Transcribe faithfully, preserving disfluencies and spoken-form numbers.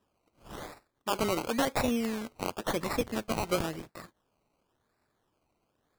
Máte nový oblečení a potřebujete si na toho vyhazíte.